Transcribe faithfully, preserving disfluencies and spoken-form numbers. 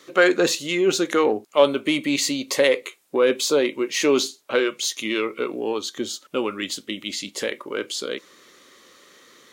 about this years ago on the B B C Tech website, which shows how obscure it was, because no one reads the B B C Tech website.